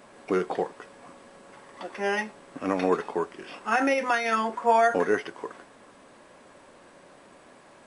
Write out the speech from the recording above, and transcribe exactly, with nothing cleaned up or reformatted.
with a cork. Okay. I don't know where the cork is. I made my own cork. Oh, there's the cork.